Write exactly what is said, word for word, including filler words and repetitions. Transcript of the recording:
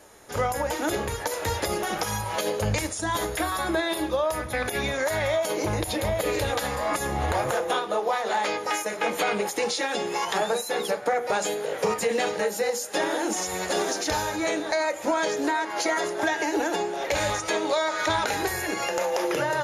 growing. It's a come and go to the rage. What about the wildlife, second from extinction? Have a sense of purpose, putting up resistance. Destroying earth was not just plan, it's the work of men.